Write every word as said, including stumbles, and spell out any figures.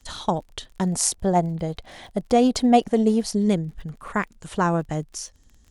hot and splendid, a day to make the leaves limp and crack the flower beds.